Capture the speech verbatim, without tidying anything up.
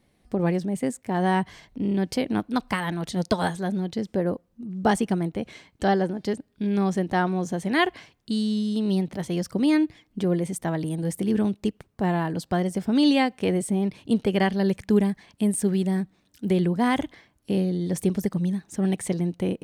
por varios meses, cada noche, no, no cada noche, no todas las noches, pero básicamente todas las noches nos sentábamos a cenar y mientras ellos comían, yo les estaba leyendo este libro, un tip para los padres de familia que deseen integrar la lectura en su vida del hogar. Eh, los tiempos de comida son una excelente